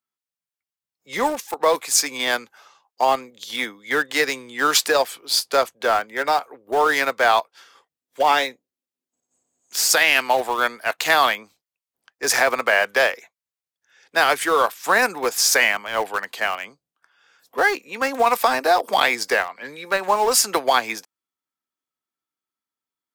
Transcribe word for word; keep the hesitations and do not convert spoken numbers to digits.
you're focusing in on you. You're getting your stuff stuff done. You're not worrying about why Sam over in accounting is having a bad day. Now, if you're a friend with Sam over in accounting, great. You may want to find out why he's down, and you may want to listen to why he's down.